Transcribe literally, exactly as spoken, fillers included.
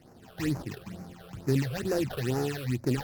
Thank you. In the headlights alone, you can